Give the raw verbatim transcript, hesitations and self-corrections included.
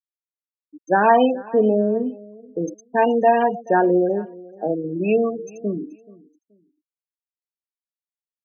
Zai Kuning, Iskandar Jalil, and Liu Chu.